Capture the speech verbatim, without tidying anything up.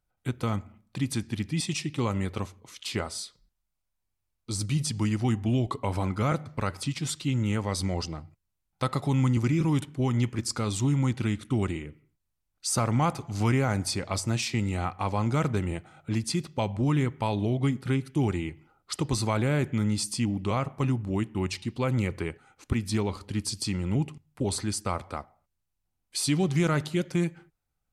Это тридцать три тысячи километров в час. Сбить боевой блок «Авангард» практически невозможно, так как он маневрирует по непредсказуемой траектории. «Сармат» в варианте оснащения «Авангардами» летит по более пологой траектории, что позволяет нанести удар по любой точке планеты в пределах тридцати минут после старта. Всего две ракеты